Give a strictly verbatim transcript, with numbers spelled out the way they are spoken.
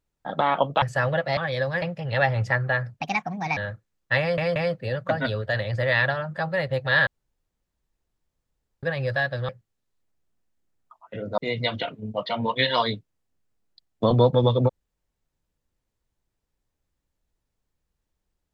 Ba ông ta. Sao không có đáp án là vậy luôn á, cái ngã ba hàng xanh ta. Tại cái đó cũng gọi là À, ấy, ấy, ấy, kiểu nó có nhiều tai nạn xảy ra ở đó lắm. Không, cái này thiệt mà, cái này người ta từng nói. Ừ, thì nhầm chọn một trong bốn cái thôi. Bốn bốn bốn bốn bốn.